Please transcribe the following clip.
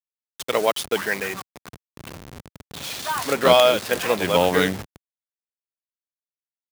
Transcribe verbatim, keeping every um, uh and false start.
Just gotta watch the grenade. I'm gonna draw attention on the left.